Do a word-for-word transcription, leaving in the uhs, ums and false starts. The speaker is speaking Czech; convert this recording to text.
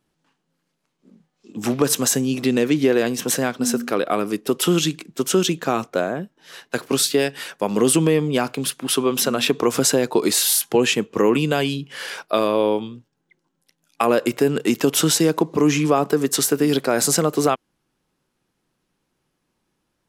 vůbec jsme se nikdy neviděli, ani jsme se nějak nesetkali, ale vy to, co, řík, to, co říkáte, tak prostě vám rozumím, nějakým způsobem se naše profese jako i společně prolínají, um, ale i, ten, i to, co si jako prožíváte, vy, co jste teď říkali, já jsem se na to záměrně